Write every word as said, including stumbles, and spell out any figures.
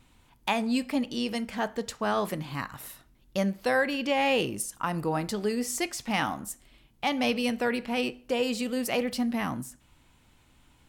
And you can even cut the twelve in half. In thirty days, I'm going to lose six pounds. And maybe in thirty days, you lose eight or ten pounds.